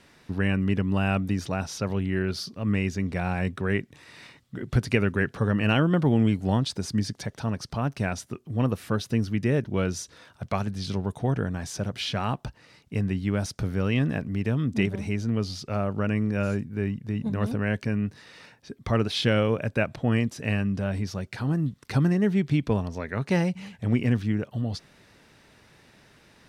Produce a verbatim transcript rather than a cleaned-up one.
ran Medium Lab these last several years. Amazing guy, great, put together a great program. And I remember when we launched this Music Tectonics podcast, one of the first things we did was I bought a digital recorder and I set up shop in the U S pavilion at Medium. Mm-hmm. David Hazen was uh, running uh, the, the mm-hmm. North American part of the show at that point. And uh, he's like, come and come and interview people. And I was like, okay. And we interviewed almost